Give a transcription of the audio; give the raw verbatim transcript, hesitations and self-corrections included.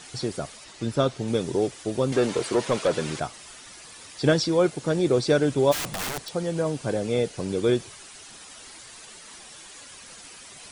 사실상 군사동맹으로 복원된 것으로 평가됩니다. 지난 시월 북한이 러시아를 도와 천여 명 가량의 병력을